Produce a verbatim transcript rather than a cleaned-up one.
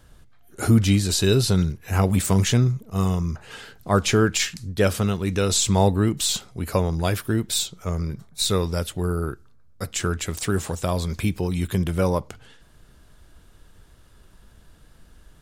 who Jesus is and how we function. Um, our church definitely does small groups. We call them life groups. Um, so that's where a church of three or four thousand people, you can develop